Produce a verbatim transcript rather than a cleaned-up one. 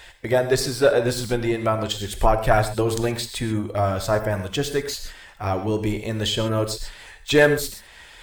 Again, this is uh, this has been the Inbound Logistics Podcast. Those links to uh, Saifan Logistics uh, will be in the show notes. Jims,